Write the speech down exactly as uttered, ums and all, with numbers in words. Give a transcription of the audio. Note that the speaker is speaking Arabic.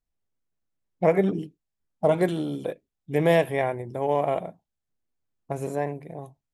راجل راجل دماغ يعني اللي هو مزاجنج اه.